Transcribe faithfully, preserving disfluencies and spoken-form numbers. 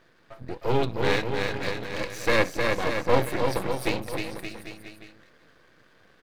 The old man had said about prophets of things